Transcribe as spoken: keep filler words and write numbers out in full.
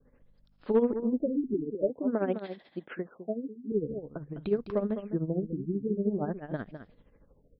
For reasons you recognize the precise will of the dear promise you made to you last night.